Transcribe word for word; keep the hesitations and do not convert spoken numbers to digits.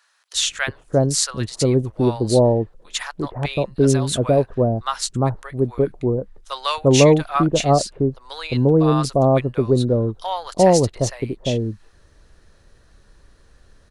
The strength, the strength and solidity, and solidity of, the walls, of the walls, which had not, which had been, not been, as elsewhere, as elsewhere masked, masked with brickwork. brickwork. The low, the low Tudor arches, arches, the mullioned, the mullioned bars, bars of the windows, all attested, all attested its age. age.